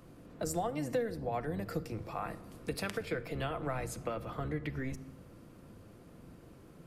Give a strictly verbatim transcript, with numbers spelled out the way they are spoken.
As long as there is water in a cooking pot, the temperature cannot rise above one hundred degrees.